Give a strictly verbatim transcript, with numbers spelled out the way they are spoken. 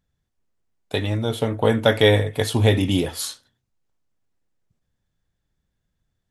Teniendo eso en cuenta, ¿qué, qué sugerirías?